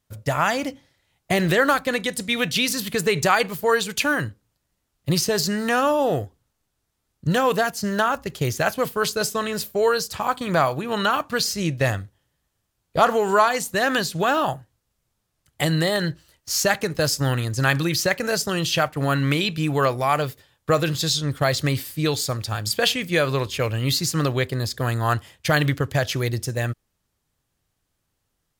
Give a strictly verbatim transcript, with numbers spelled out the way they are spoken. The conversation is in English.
died, and they're not going to get to be with Jesus because they died before his return. And he says, no, no, that's not the case. That's what First Thessalonians four is talking about. We will not precede them. God will rise them as well. And then Second Thessalonians, and I believe Second Thessalonians chapter one may be where a lot of brothers and sisters in Christ may feel sometimes, especially if you have little children. You see some of the wickedness going on, trying to be perpetuated to them.